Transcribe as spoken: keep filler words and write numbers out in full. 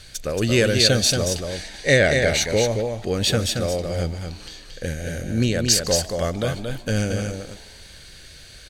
och ger en känsla av ägarskap och en känsla av medskapande.